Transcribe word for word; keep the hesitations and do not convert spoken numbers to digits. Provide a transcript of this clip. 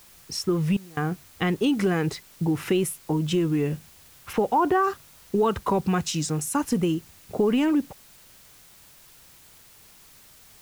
Slovenia, and England go face Algeria. For other World Cup matches on Saturday, Korean Republic